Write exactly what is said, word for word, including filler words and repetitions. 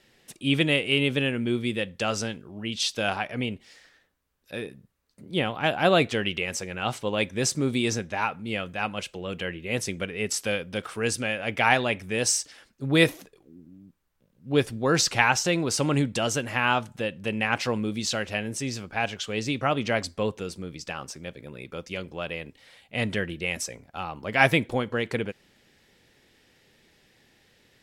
even even in a movie that doesn't reach the high, I mean, uh, you know, I, I like Dirty Dancing enough, but like this movie isn't that, you know, that much below Dirty Dancing, but it's the, the charisma, a guy like this with, with worse casting, with someone who doesn't have the, the natural movie star tendencies of a Patrick Swayze, he probably drags both those movies down significantly, both Youngblood and, and Dirty Dancing. Um, like I think Point Break could have been